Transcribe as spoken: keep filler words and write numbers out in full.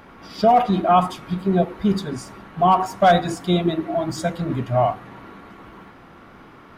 Shortly after picking up Peters, Mark Spiders came in on second guitar.